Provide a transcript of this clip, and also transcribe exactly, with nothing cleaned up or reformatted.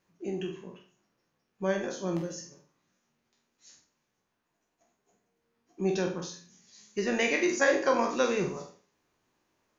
into four minus one by seven metre पर second. ये जो नेगेटिव साइन का मतलब ये हुआ